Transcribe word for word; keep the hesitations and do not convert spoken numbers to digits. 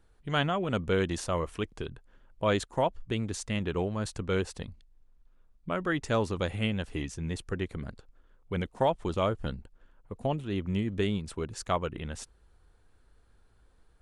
You may know when a bird is so afflicted by his crop being distended almost to bursting. Mowbray tells of a hen of his in this predicament. When the crop was opened, a quantity of new beans were discovered in a